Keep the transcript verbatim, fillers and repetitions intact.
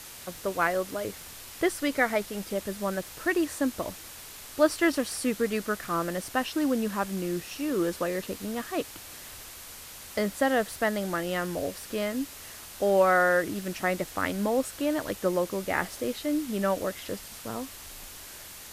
of the wildlife. This week our hiking tip is one that's pretty simple. Blisters are super duper common, especially when you have new shoes while you're taking a hike. Instead of spending money on Moleskine, or even trying to find Moleskine at like the local gas station, you know it works just as well?